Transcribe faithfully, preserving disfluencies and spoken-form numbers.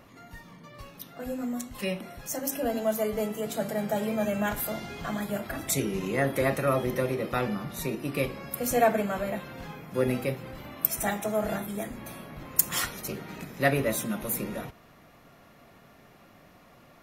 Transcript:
Oye, mamá. ¿Qué? ¿Sabes que venimos del veintiocho al treinta y uno de marzo a Mallorca? Sí, al Teatro Auditori de Palma, sí. ¿Y qué? Que será primavera. Bueno, ¿y qué? Estará todo radiante. Ah, sí, la vida es una posibilidad.